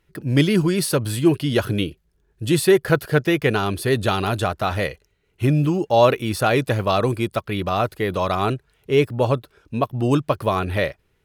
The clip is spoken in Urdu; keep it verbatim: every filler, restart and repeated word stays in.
ملی ہوئی سبزیوں کی یخنی، جسے کھتکھتے کے نام سے جانا جاتا ہے، ہندو اور عیسائی تہواروں کی تقریبات کے دوران ایک بہت مقبول پکوان ہے۔